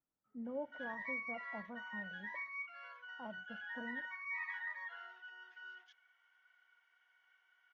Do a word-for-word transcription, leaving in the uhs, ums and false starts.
No classes were ever held at the spring.